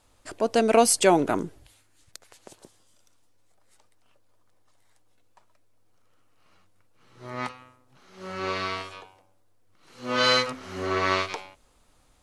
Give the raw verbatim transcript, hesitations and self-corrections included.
Potem rozciągam.